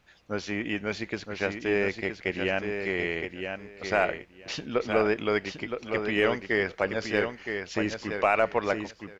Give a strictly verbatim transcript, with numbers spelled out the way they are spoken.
No sé si, y no sé si que No sé, y no escuchaste sé si que que querían escuchaste que que, querían o sea, que, lo, o lo sea, de, lo de que, que, lo, que lo de, lo de pidieron que, que que España se, pidieron que se España se, disculpara por se la, disculpara